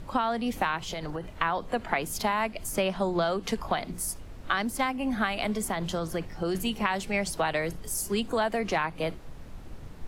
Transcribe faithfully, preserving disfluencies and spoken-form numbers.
quality fashion without the price tag, say hello to Quince. I'm snagging high-end essentials like cozy cashmere sweaters, sleek leather jackets,